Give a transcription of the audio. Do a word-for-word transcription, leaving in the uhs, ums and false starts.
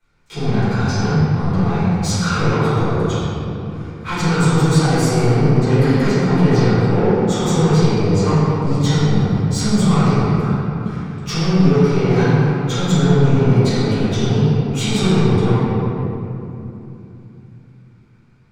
킹이라는 가장은 언더바인 오스카르로 가둬버렸죠. 하지만 소설사 에스에는 문제를 끝까지 포기하지 않고 소송을 제기해서 이천오 년 승소하게 됩니다. 중국 뉴요크에 대한 청소년 유해 매체의 결정이 취소된 거죠.